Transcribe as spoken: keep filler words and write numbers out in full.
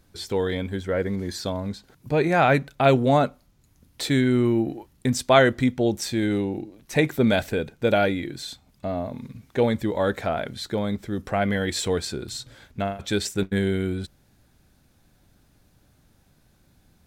historian who's writing these songs. But yeah, I I want to inspire people to take the method that I use, um, going through archives, going through primary sources, not just the news.